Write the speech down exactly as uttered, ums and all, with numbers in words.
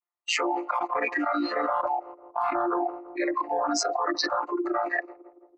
ஷோவும் காப்பாடிக்கலாம்னு இருந்தாலும் ஆனாலும் எனக்கு போனஸை குறைச்சுதான் கொடுக்குறாங்க.